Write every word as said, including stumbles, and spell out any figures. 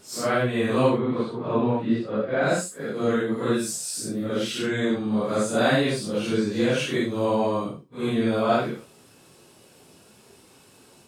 С вами новый выпуск «У холмов есть подкаст», который выходит с небольшим опозданием, с большой задержкой, но мы не виноваты.